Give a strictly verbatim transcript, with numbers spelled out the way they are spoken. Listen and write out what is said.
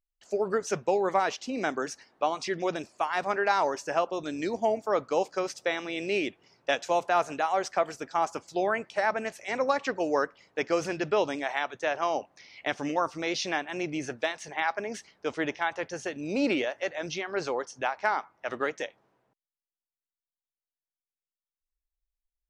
Four groups of Beau Rivage team members volunteered more than five hundred hours to help build a new home for a Gulf Coast family in need. That twelve thousand dollars covers the cost of flooring, cabinets, and electrical work that goes into building a Habitat home. And for more information on any of these events and happenings, feel free to contact us at media at m g m resorts dot com. Have a great day.